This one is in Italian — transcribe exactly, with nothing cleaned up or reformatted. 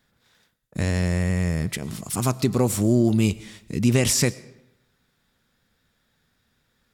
eh, cioè, ha fatto i profumi, diverse